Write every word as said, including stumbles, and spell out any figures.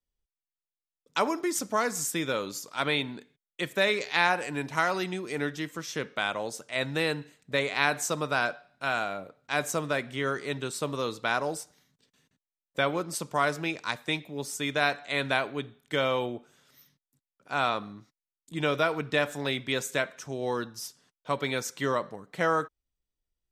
I wouldn't be surprised to see those. I mean, if they add an entirely new energy for ship battles, and then they add some of that, uh, add some of that gear into some of those battles, that wouldn't surprise me. I think we'll see that, and that would go, um, you know, that would definitely be a step towards helping us gear up more characters.